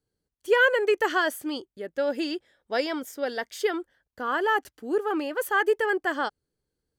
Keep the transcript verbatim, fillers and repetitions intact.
अत्यानन्दितः अस्मि यतो हि वयं स्वलक्ष्यं कालात् पूर्वमेव साधितवन्तः।